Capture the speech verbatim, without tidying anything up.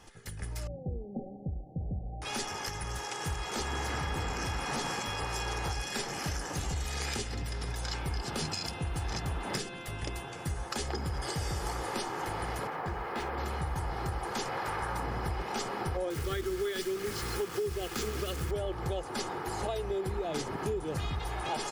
By the way, I don't need to compose that tune as well because finally I did it.